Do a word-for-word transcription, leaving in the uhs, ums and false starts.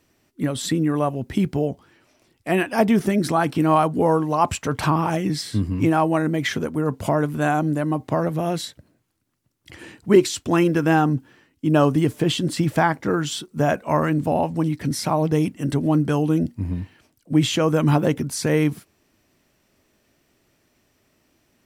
you know, senior level people. And I do things like, you know, I wore lobster ties. Mm-hmm. You know, I wanted to make sure that we were part of them, them a part of us. We explained to them, you know, the efficiency factors that are involved when you consolidate into one building. Mm-hmm. We show them how they could save